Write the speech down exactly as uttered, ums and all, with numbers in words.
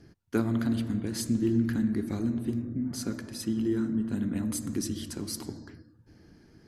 Daran kann ich beim besten Willen keinen Gefallen finden, sagte Celia mit einem ernsten Gesichtsausdruck.